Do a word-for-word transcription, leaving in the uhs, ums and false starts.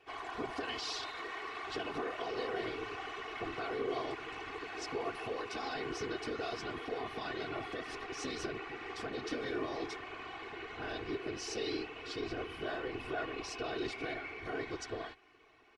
Good finish. Jennifer O'Leary from Barry Rowe scored four times in the two thousand four final in her fifth season, twenty-two-year-old. And you can see she's a very, very stylish player. Very good score.